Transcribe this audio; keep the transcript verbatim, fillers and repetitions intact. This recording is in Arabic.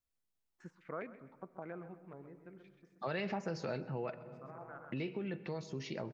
سوسيس فرايد وتحط عليها الهوت مايونيز، ده مش تحس. هو انا ينفع اسال سؤال؟ هو بصراحه انا ليه كل بتوع السوشي او